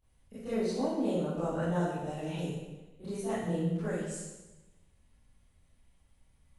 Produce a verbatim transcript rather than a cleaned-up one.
If there is one name above another that I hate, it is that name Praise.